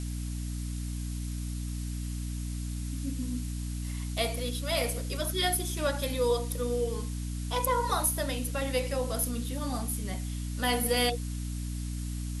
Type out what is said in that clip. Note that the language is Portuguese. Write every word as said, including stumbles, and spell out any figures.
É triste mesmo. E você já assistiu aquele outro. Esse é romance também. Você pode ver que eu gosto muito de romance, né? Mas é